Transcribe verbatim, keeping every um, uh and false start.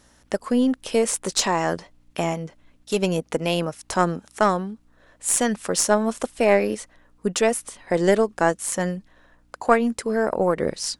The queen kissed the child, and, giving it the name of Tom Thumb, sent for some of the fairies, who dressed her little godson according to her orders.